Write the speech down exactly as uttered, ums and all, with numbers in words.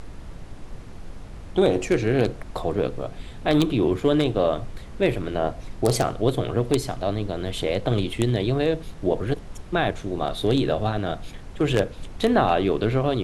对，确实是口水歌。哎，你比如说那个，为什么呢？我想，我总是会想到那个那谁，邓丽君的，因为我不是卖出嘛，所以的话呢，就是真的啊，有的时候你